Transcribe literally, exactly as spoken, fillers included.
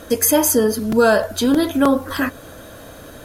Successors were Juliet Law Packer.